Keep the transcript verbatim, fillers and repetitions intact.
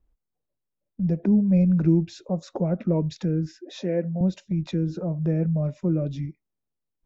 The two main groups of squat lobsters share most features of their morphology.